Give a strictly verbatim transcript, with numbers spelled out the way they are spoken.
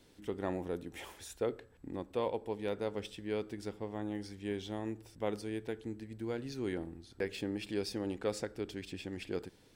programu w Radiu Białystok, no to opowiada właściwie o tych zachowaniach zwierząt, bardzo je tak indywidualizując. Jak się myśli o Simonie Kossak, to oczywiście się myśli o tych